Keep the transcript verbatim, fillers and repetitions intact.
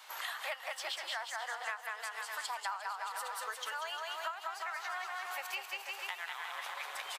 And it's your dress that are now for ten dollars. So originally, how much was it originally? fifty? I don't know.